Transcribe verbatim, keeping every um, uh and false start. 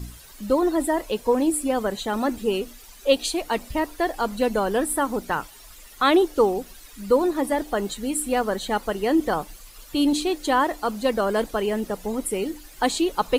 दोन हजार एकोणीस या वर्षामध्ये एकशे अठ्ठ्याहत्तर अब्ज डॉलर्सचा होता आणि तो दोन हजार पंचवीस या वर्षापर्यंत तीनशे चार अब्ज डॉलरपर्यंत पोहोचेल अशी अपेक्षा